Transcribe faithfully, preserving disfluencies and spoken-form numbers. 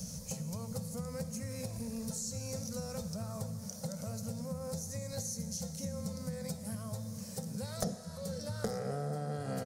She woke up from a dream, seeing blood about. Her husband was innocent, she killed him anyhow. La, la, la.